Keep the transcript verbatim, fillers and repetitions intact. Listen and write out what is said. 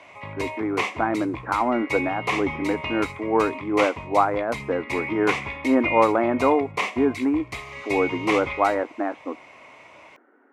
Great with Simon Collins, the National League Commissioner for U S Y S, as we're here in Orlando, Disney, for the U S Y S National